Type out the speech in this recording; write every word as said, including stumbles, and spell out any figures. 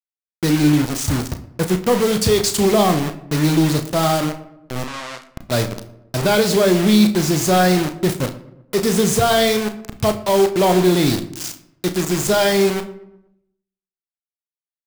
then you lose a seat. If recovery takes too long, then you lose a fan. Like, and that is why REAP is designed different. It is designed to cut out long delays. It is designed